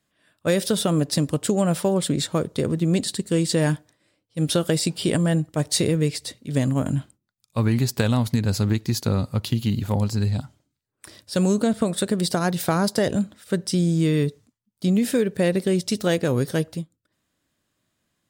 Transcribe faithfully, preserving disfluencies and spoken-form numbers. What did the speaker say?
Og eftersom at temperaturen er forholdsvis høj, der hvor de mindste grise er, jamen så risikerer man bakterievækst i vandrørene. Og hvilke staldafsnit er så vigtigst at, at kigge i i forhold til det her? Som udgangspunkt, så kan vi starte i farestallen, fordi øh, de nyfødte pattegrise, de drikker jo ikke rigtigt.